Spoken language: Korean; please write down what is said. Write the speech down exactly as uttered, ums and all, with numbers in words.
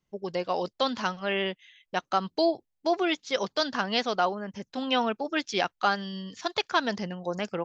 보고 내가 어떤 당을 약간 뽑, 뽑을지, 어떤 당에서 나오는 대통령을 뽑을지 약간 선택하면 되는 거네, 그렇게?